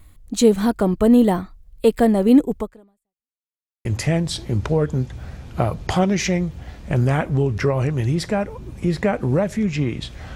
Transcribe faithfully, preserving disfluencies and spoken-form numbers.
जेव्हा कंपनीला एका नवीन उपक्रमात intense, important, uh, punishing, and that will draw him in. He's got he's got refugees